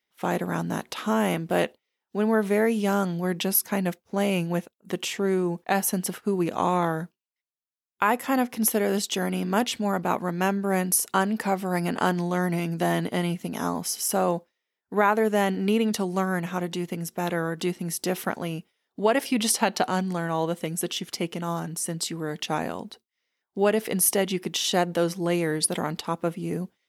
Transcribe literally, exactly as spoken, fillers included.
around that time. But when we're very young, we're just kind of playing with the true essence of who we are. I kind of consider this journey much more about remembrance, uncovering, and unlearning than anything else. So rather than needing to learn how to do things better or do things differently, what if you just had to unlearn all the things that you've taken on since you were a child? What if instead you could shed those layers that are on top of you